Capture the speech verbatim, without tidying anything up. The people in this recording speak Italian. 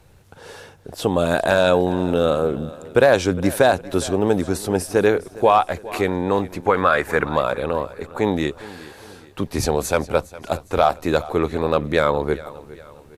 Insomma, è un pregio, il difetto secondo me di questo mestiere qua è che non ti puoi mai fermare, no? E quindi tutti siamo sempre attratti da quello che non abbiamo, per